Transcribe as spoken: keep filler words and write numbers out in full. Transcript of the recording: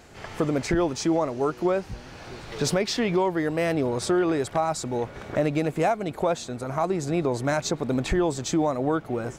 For the material that you want to work with, just make sure you go over your manual as early as possible. And again, if you have any questions on how these needles match up with the materials that you want to work with,